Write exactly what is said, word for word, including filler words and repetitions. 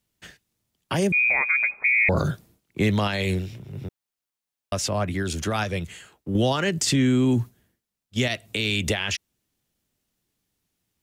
I have in my plus odd years of driving wanted to get a dash